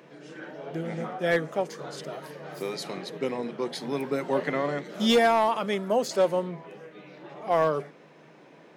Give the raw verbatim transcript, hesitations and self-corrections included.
doing the, the agricultural stuff. So this one's been on the books a little bit, working on it? Yeah, I mean, most of them are